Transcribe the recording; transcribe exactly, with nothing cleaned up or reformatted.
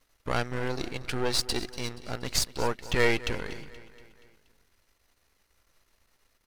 primarily interested in unexplored territory.